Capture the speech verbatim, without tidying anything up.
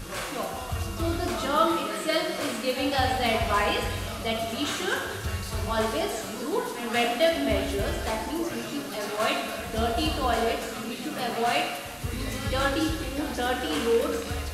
So the germ itself is giving us the advice that we should always do preventive measures. That means we should avoid dirty toilets, we should avoid dirty food, dirty roads,